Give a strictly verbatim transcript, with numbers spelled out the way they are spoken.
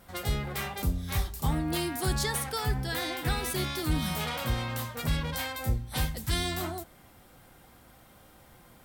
Ogni voce ascolto e non sei tu.